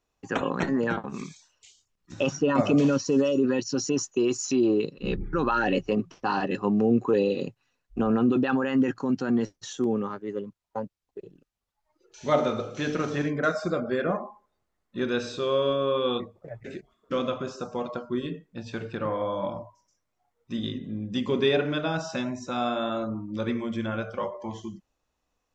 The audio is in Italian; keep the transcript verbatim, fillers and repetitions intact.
quindi, um, essere anche meno severi verso se stessi e provare, tentare, comunque no, non dobbiamo rendere conto a nessuno, capito? L'importante è quello. Guarda, Pietro, ti ringrazio davvero. Io adesso uscirò da questa porta qui e cercherò di, di godermela senza rimuginare troppo su